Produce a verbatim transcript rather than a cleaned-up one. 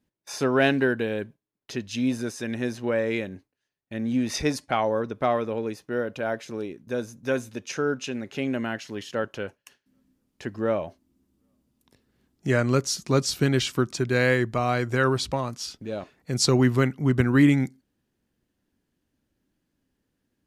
surrender to to Jesus in his way and and use his power, the power of the Holy Spirit, to actually does does the church and the kingdom actually start to to grow? Yeah, and let's let's finish for today by their response. Yeah. And so we've been we've been reading